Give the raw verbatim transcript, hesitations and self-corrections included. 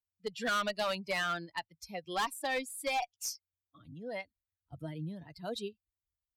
the drama going down at the Ted Lasso set. I knew it. I bloody knew it. I told you.